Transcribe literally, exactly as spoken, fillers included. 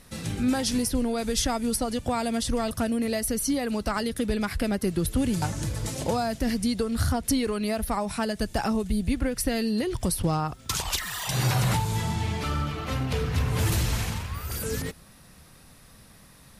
مجلس نواب الشعب يصادق على مشروع القانون الأساسي المتعلق بالمحكمة الدستورية. وتهديد خطير يرفع حالة التأهب ببروكسل للقصوى.